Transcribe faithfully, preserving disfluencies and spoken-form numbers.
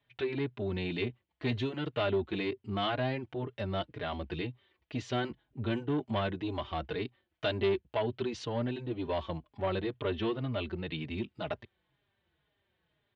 മഹാരാഷ്ട്രയിലെ പൂനെയിലെ കെജൂനർ താലൂക്കിലെ നാരായൺപൂർ എന്ന ഗ്രാമത്തിലെ കിസാൻ ഗണ്ടു മാരുതി മഹാത്രെ തന്റെ പൗത്രി സോനലിന്റെ വിവാഹം വളരെ പ്രചോദനം നൽകുന്ന രീതിയിൽ നടത്തി.